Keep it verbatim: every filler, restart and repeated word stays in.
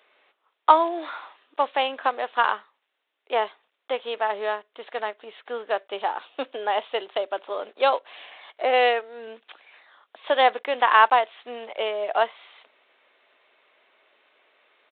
Og hvor fanden kom jeg fra? Ja, det kan I bare høre. Det skal nok blive skide godt, det her, når jeg selv taber tråden. Jo, øhm, så da jeg begyndte at arbejde sådan, øh, også